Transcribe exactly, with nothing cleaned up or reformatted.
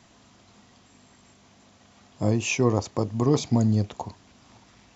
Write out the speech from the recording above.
а еще раз подбрось монетку